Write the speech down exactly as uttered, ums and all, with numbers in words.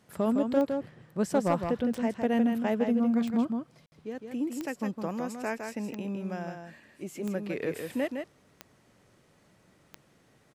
Vormittag. Was erwartet uns heute bei deinem freiwilligen Engagement? Ja, Dienstag und Donnerstag sind immer, ist immer geöffnet.